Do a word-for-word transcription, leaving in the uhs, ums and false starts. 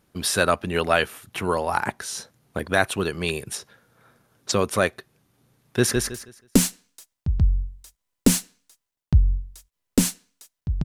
set up in your life to relax. Like, that's what it means. So it's like, this is...